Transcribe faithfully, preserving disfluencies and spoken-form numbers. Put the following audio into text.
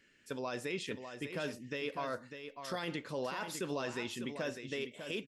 civilization, civilization because they because are they are trying to collapse civilization, collapse civilization because they because hate